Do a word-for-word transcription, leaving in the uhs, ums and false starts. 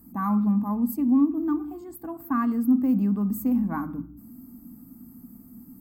Tal João Paulo segundo não registrou falhas no período observado.